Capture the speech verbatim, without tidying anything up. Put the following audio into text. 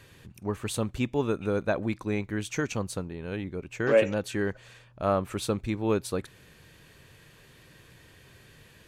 where for some people that the that weekly anchor is church on Sunday. You know, you go to church, right. and that's your. Um, for some people, it's like.